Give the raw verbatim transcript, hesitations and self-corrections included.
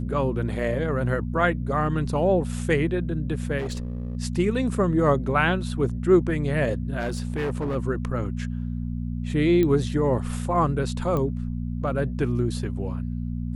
golden hair and her bright garments all faded and defaced, stealing from your glance with drooping head as fearful of reproach. She was your fondest hope, but a delusive one.